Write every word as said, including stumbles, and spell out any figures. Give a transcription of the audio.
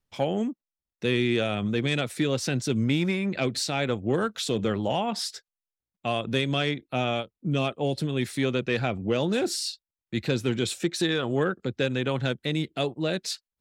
home. They um, they may not feel a sense of meaning outside of work, so they're lost. Uh, they might uh, not ultimately feel that they have wellness because they're just fixated on work, but then they don't have any outlet